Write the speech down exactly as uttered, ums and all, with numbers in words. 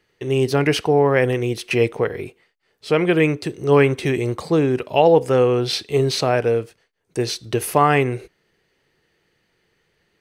it needs underscore, and it needs jQuery. So I'm going to, going to include all of those inside of this define